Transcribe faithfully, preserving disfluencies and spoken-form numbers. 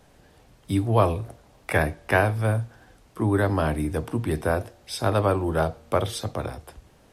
Igual que cada programari de propietat, s'ha de valorar per separat.